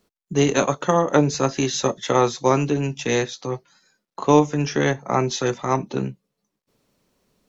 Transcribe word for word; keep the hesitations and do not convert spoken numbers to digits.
They occur in cities such as London, Chester, Coventry and Southampton.